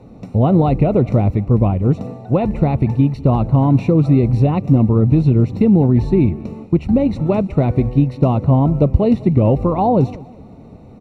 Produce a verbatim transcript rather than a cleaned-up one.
Well, unlike other traffic providers, Web Traffic Geeks dot com shows the exact number of visitors Tim will receive, which makes Web Traffic Geeks dot com the place to go for all his